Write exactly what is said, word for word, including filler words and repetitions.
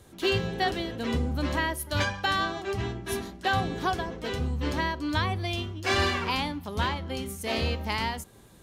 Keep the rhythm moving past the bounds. Don't hold up the groove and have them lightly, and politely say pass.